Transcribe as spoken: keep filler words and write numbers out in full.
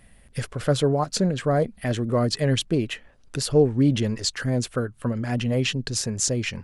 If Professor Watson is right as regards inner speech, this whole region is transferred from imagination to sensation.